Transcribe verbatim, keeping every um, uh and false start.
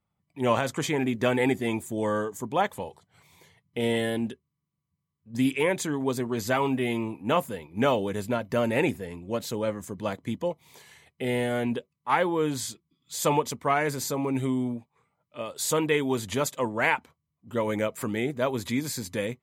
you know, has Christianity done anything for, for black folk? And the answer was a resounding nothing. No, it has not done anything whatsoever for black people. And I was somewhat surprised as someone who uh, Sunday was just a wrap growing up for me. That was Jesus's day.